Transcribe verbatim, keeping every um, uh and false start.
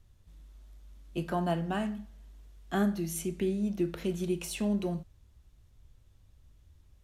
Et qu'en Allemagne, un de ses pays de prédilection dont